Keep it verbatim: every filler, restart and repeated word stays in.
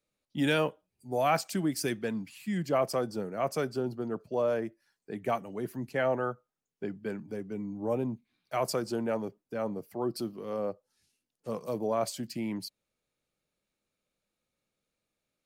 You know, the last two weeks, they've been huge outside zone. Outside zone's been their play. They've gotten away from counter. They've been they've been running outside zone down the down the throats of uh, of the last two teams.